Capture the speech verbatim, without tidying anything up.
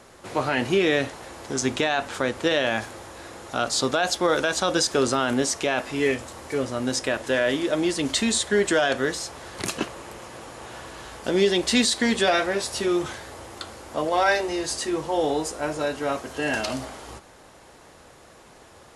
Behind here, there's a gap right there. Uh, so that's where that's how this goes on. This gap here goes on this gap there. I, I'm using two screwdrivers. I'm using two screwdrivers to align these two holes as I drop it down.